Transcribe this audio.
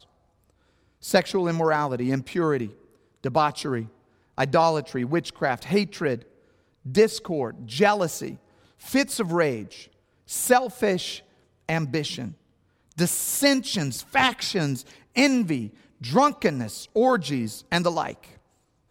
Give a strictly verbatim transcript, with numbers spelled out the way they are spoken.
Sexual immorality, impurity, debauchery, idolatry, witchcraft, hatred, discord, jealousy, fits of rage, selfish ambition, dissensions, factions, envy, drunkenness, orgies, and the like.